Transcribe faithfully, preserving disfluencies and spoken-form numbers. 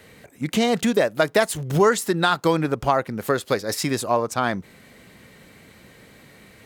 You can't do that. Like, that's worse than not going to the park in the first place. I see this all the time.